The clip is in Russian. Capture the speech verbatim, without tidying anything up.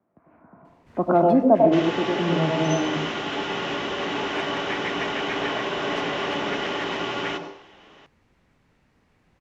Покажи таблицу умножения.